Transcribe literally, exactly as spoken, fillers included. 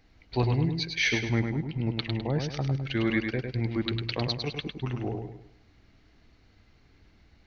Планується, що в майбутньому трамвай стане пріоритетним видом транспорту у Львові.